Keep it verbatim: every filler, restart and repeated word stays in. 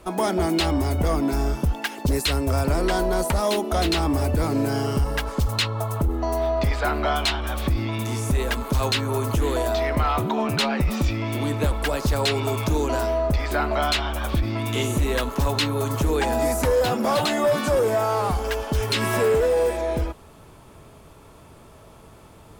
Bwana na Madonna, nisangalala na sauka na Madonna. Tisangalala fi Ise mpawi onjoya Tima kondwa isi Witha kwacha olodola Tisangalala fi Ise mpawi onjoya Ise mpawi onjoya Ise